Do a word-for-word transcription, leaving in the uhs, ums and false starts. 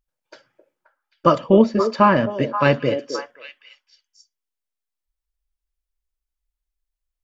But horses tire bit by bit.